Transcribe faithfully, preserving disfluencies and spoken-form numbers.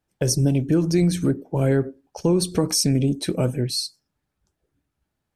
As many buildings require close proximity to others.